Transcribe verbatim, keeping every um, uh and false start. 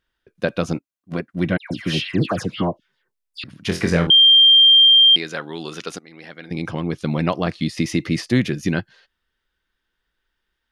that doesn't, we, we don't give a shit. Like it's not just because our as our rulers, it doesn't mean we have anything in common with them. We're not like you C C P stooges, you know.